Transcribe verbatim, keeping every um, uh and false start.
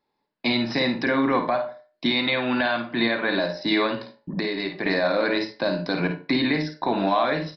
En Centro Europa tiene una amplia relación de depredadores tanto reptiles como aves